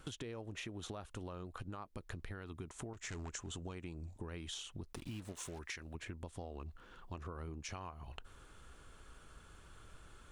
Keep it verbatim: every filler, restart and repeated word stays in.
Dale, when she was left alone, could not but compare the good fortune which was awaiting Grace with the evil fortune which had befallen on her own child.